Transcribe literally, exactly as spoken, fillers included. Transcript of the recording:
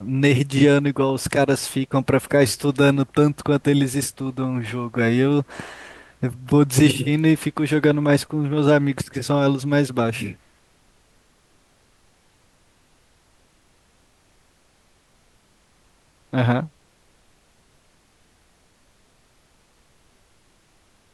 nerdiano igual os caras ficam pra ficar estudando tanto quanto eles estudam o jogo. Aí eu, eu vou desistindo e fico jogando mais com os meus amigos que são elos mais baixos. Aham.